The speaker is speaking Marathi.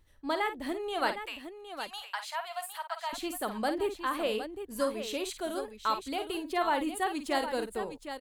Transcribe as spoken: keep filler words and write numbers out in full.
मला धन्य वाटते की मी अशा व्यवस्थापकाशी संबंधित आहे जो विशेष करून आपल्या टीमच्या वाढीचा विचार करतो.